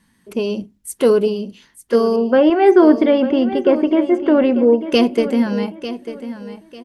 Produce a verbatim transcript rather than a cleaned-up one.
थे स्टोरी। तो वही मैं सोच रही थी कि कैसे कैसे स्टोरी बुक कहते थे हमें।